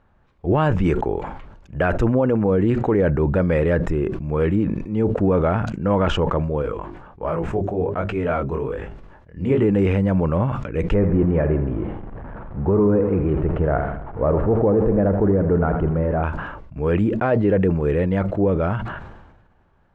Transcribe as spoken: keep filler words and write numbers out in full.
Wathiĩ kũ? Ndatũmwo nĩ mweri kũrĩ andũ ngamere atĩ mweri nĩ ũkuaga no gacoka muoyo. Warũbũkũ akĩra ngũrũwe, niĩ ndĩ na ihenya mũno, reke thiĩ niarĩ niĩ. Ngũrũwe ĩgĩtĩkĩra. Warũbũkũ agĩteng'era kũrĩ andũ na akĩmera mweri anjĩra ndĩmwĩre nĩ akuaga